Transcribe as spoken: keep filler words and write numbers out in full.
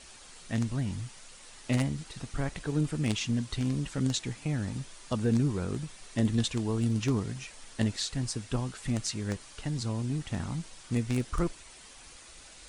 and blame, and to the practical information obtained from Mister Herring of the New Road and Mister William George, an extensive dog fancier at Kensal Newtown, may be appropriate.